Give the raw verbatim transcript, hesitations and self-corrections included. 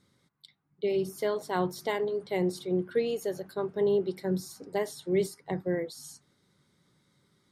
Days sales outstanding tends to increase as a company becomes less risk averse.